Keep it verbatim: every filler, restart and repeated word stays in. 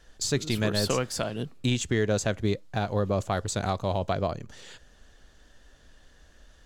sixty minutes. We're so excited. Each beer does have to be at or above five percent alcohol by volume.